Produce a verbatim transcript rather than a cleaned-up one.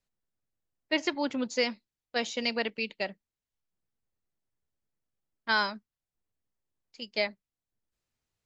फिर से पूछ मुझसे, क्वेश्चन एक बार रिपीट कर। हाँ। ठीक है।